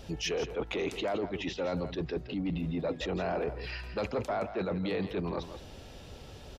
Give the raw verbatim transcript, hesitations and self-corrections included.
cioè, perché è chiaro che ci saranno tentativi di dilazionare. D'altra parte l'ambiente non ha